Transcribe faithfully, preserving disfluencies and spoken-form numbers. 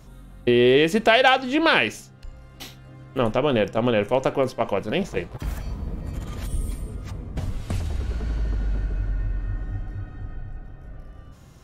Esse tá irado demais. Não, tá maneiro, tá maneiro. Falta quantos pacotes? Eu nem sei.